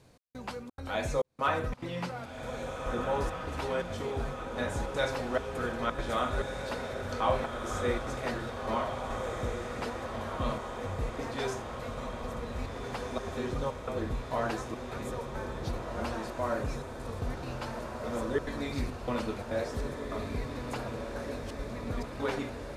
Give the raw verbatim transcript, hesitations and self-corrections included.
Alright, so in my opinion, the most influential and successful rapper in my genre, I would have to say is Kendrick Lamar. Um, it's just, like, there's no other artist like him. I mean, as far as, you know, lyrically, he's one of the best. Um, just the way he